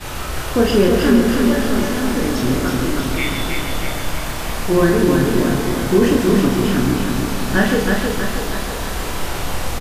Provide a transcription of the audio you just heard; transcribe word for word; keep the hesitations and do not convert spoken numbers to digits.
或是他们出的情况。我我不是主场之场，而是而是而是。